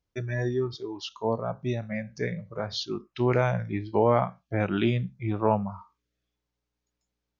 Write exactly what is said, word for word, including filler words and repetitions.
de medio se buscó rápidamente infraestructura en Lisboa, Berlín y Roma.